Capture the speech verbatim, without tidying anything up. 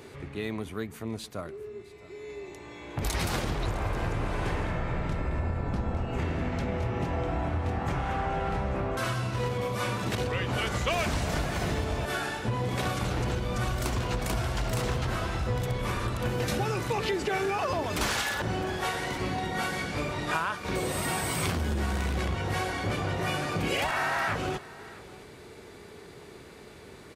The game was rigged from the start.